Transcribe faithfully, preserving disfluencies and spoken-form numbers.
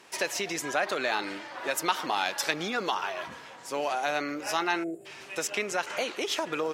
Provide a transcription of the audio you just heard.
Jetzt hier diesen Salto lernen, jetzt mach mal, trainier mal. So, ähm, sondern das Kind sagt, ey, ich habe Lust,